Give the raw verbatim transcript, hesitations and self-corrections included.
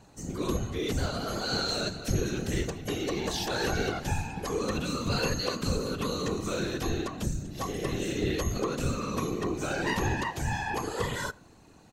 गोपीनाथ ईश्वर गुरुवर गुरुवर हे गुरुवर।